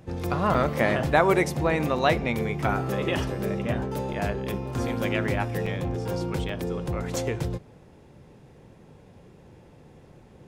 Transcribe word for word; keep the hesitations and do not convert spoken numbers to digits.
Oh, okay. Yeah. That would explain the lightning we caught yeah. yesterday. Yeah, yeah. It seems like every afternoon this is what you have to look forward to.